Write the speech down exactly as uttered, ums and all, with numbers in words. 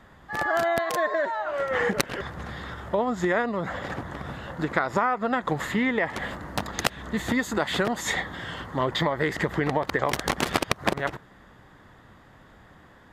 onze anos de casado, né? Com filha. Difícil dar chance. Uma última vez que eu fui no motel com a minha